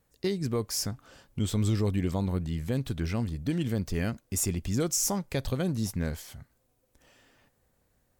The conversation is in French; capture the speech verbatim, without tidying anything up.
et Xbox. Nous sommes aujourd'hui le vendredi vingt-deux janvier deux mille vingt et un et c'est l'épisode cent quatre-vingt-dix-neuf.